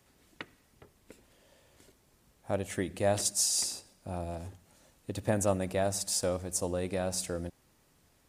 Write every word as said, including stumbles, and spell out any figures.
How to treat guests. Uh, it depends on the guest, so if it's a lay guest or a